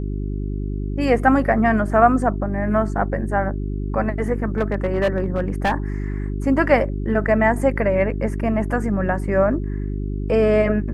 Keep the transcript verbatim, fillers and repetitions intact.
Sí, está muy cañón, o sea, vamos a ponernos a pensar con ese ejemplo que te di del beisbolista. Siento que lo que me hace creer es que en esta simulación, em,